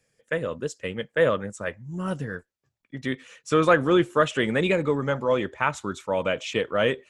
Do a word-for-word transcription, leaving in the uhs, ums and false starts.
failed. This payment failed. And it's like, mother, dude. So it was like really frustrating. And then you got to go remember all your passwords for all that shit, right?